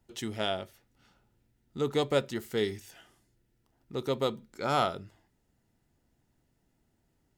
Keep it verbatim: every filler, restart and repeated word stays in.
what you have. Look up at your faith. Look up at God.